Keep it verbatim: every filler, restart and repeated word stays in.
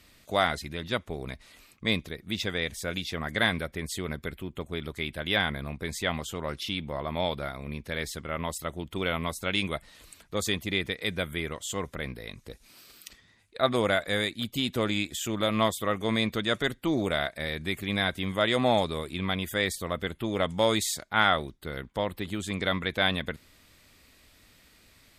quasi del Giappone, mentre viceversa lì c'è una grande attenzione per tutto quello che è italiano e non pensiamo solo al cibo, alla moda, un interesse per la nostra cultura e la nostra lingua, lo sentirete, è davvero sorprendente. Allora, eh, i titoli sul nostro argomento di apertura, eh, declinati in vario modo: il manifesto, l'apertura, Boys Out, porte chiuse in Gran Bretagna per